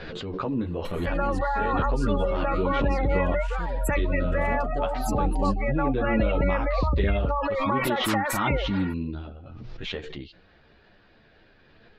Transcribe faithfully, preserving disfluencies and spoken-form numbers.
Zur kommenden Woche. Wir haben in der kommenden Woche haben wir uns schon über den äh, achtzehn Millionen Markt der kosmetischen Zahnschienen äh, beschäftigt.